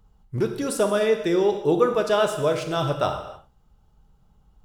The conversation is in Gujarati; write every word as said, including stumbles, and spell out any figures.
મૃત્યુ સમયે તેઓ ઓગણપચાસ વર્ષના હતા.